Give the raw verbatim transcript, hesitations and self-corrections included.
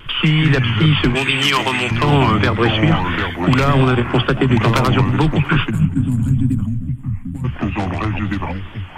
Puis la psy se Gondigny en remontant euh, vers Bressuire, où là on avait constaté des températures beaucoup plus chaudes.